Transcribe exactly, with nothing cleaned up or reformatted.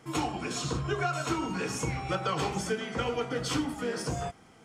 Foolish, you gotta do this. Let the whole city know what the truth is.